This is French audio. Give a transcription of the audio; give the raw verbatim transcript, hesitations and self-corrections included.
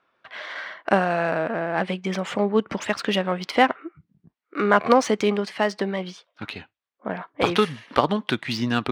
heu, avec des enfants ou autre pour faire ce que j'avais envie de faire. Maintenant, c'était une autre phase de ma vie. OK. Voilà et Pardon f pardon de te cuisiner un peu